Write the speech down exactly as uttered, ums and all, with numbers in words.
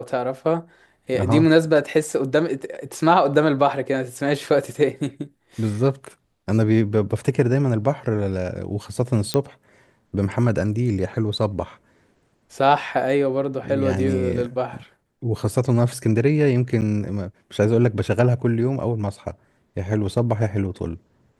تعرفها. هي دي اها. مناسبة تحس قدام، تسمعها قدام البحر كده، ما تسمعهاش في وقت تاني. بالظبط. انا بي... ب- بفتكر دايما البحر ل- وخاصة الصبح بمحمد قنديل يا حلو صبح. صح، ايوه برضو حلوة دي يعني للبحر. وخاصة وانا في اسكندرية يمكن ما- مش عايز اقول لك بشغلها كل يوم اول ما اصحى، يا حلو صبح يا حلو طل.